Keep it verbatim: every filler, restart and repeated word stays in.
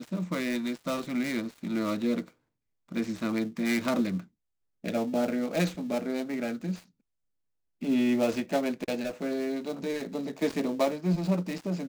Eso fue en Estados Unidos, en Nueva York, precisamente en Harlem. Era un barrio, es un barrio de migrantes y básicamente allá fue donde, donde crecieron varios de esos artistas,